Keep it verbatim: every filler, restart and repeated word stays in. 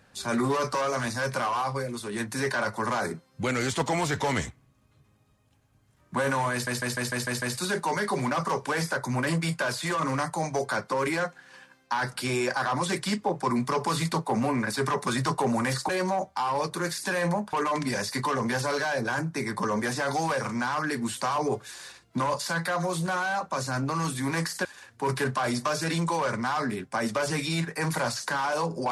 Saludo a toda la mesa de trabajo y a los oyentes de Caracol Radio. Bueno, ¿y esto cómo se come? Bueno, es, es, es, es, es, es, esto se come como una propuesta, como una invitación, una convocatoria a que hagamos equipo por un propósito común. Ese propósito común es extremo a otro extremo. Colombia, es que Colombia salga adelante, que Colombia sea gobernable, Gustavo. No sacamos nada pasándonos de un extremo, porque el país va a ser ingobernable, el país va a seguir enfrascado o